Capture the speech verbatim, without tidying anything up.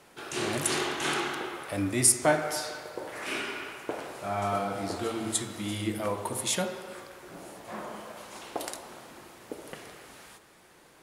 Right? And this part uh, is going to be our coffee shop.